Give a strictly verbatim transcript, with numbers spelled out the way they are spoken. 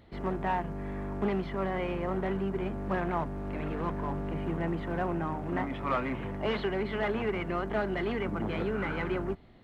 Montar una emisora de onda libre, bueno, no, que me equivoco, que si una emisora o no, una... Una emisora libre. Es una emisora libre, no otra onda libre, porque hay una y habría muchas.